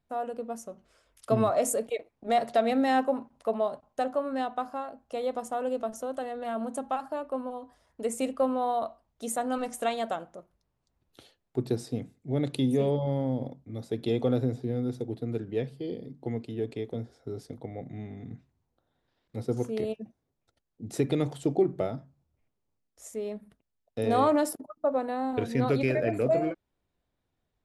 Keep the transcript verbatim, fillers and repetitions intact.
todo lo que pasó. Mm, Como es que me- también me da com- como, tal como me da paja que haya pasado lo que pasó, también me da mucha paja como decir como quizás no me extraña tanto. pucha, sí. Bueno, es que Sí. yo no sé, quedé con la sensación de esa cuestión del viaje, como que yo quedé con esa sensación como, mm, no sé por qué. Sí, Sé que no es su culpa, sí. No, eh, no es su culpa para nada. pero No, siento yo que creo que el otro fue, lado,